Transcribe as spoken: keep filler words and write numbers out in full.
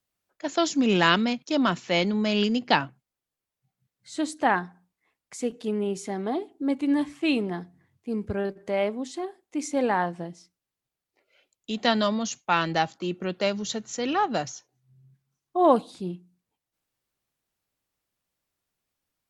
καθώς μιλάμε και μαθαίνουμε ελληνικά. Σωστά. Ξεκινήσαμε με την Αθήνα, την πρωτεύουσα της Ελλάδας. Ήταν όμως πάντα αυτή η πρωτεύουσα της Ελλάδας? Όχι.